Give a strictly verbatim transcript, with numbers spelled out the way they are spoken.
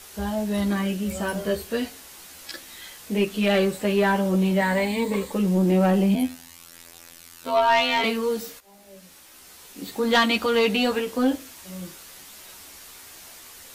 बहन आएगी सात दस पे। देखिए आयुष तैयार होने जा रहे हैं, बिल्कुल होने वाले हैं। तो आए आयुष, स्कूल जाने को रेडी हो बिल्कुल?